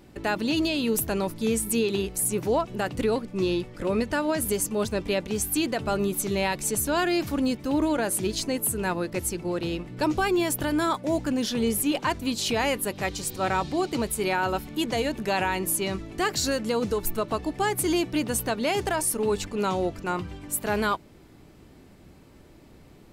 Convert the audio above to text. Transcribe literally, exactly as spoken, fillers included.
Изготовление и установки изделий всего до трех дней. Кроме того, здесь можно приобрести дополнительные аксессуары и фурнитуру различной ценовой категории. Компания «Страна окон и жалюзи» отвечает за качество работы материалов и дает гарантии. Также для удобства покупателей предоставляет рассрочку на окна. «Страна